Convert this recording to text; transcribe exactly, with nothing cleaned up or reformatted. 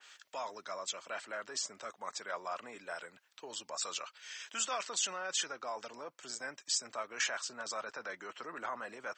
Bağlı qalacaq, rəflərdə istintaq materiallarını illərin tozu basacaq. Düzdür, artıq cinayət işi də qaldırılıb, prezident istintaqı şəxsi nəzarətə də götürüb, İlham Əliyev